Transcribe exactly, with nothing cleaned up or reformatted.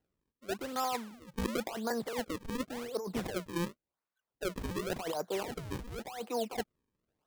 लेकिन डिपार्टमेंट रोटी खाई थी, तो पा जाते हैं के ऊपर